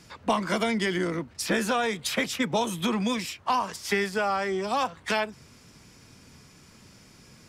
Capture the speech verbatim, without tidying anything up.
Bankadan geliyorum. Sezai çeki bozdurmuş. Ah Sezai, ah kar...